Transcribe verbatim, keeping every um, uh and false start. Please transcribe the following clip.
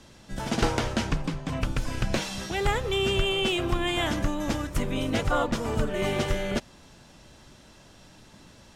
Welani mwayangu tibine kobule.